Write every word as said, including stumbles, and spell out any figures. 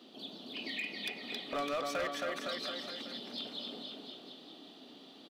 From the upside, side, side, side, side.